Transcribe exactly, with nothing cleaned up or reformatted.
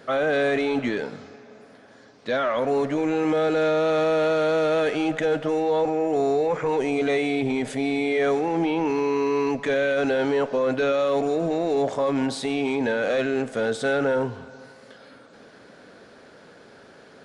عارج تعرج الملائكة والروح إليه في يوم كان مقداره خمسين ألف سنة